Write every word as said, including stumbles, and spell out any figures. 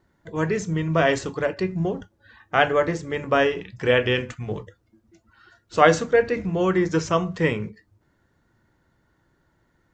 What is meant by isocratic mode and what is meant by gradient mode? So isocratic mode is the something